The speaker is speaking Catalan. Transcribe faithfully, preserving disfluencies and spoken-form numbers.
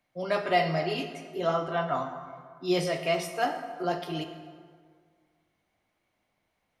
Una pren marit i l'altra no, i és aquesta l'equilibri.